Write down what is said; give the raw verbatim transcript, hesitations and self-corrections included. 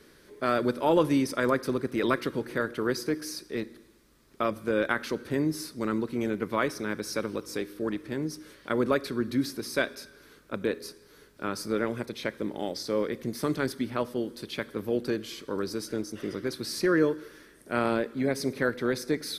Uh, with all of these, I like to look at the electrical characteristics it, of the actual pins when I'm looking in a device, and I have a set of, let's say, forty pins. I would like to reduce the set a bit uh, so that I don't have to check them all. So it can sometimes be helpful to check the voltage or resistance and things like this. With serial, uh, you have some characteristics